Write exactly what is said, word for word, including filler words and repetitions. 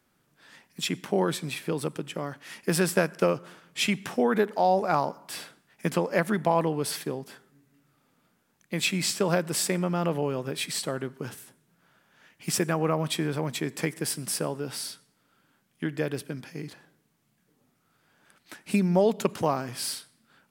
And she pours and she fills up a jar. It says that the she poured it all out until every bottle was filled. And she still had the same amount of oil that she started with. He said, now what I want you to do is I want you to take this and sell this. Your debt has been paid. He multiplies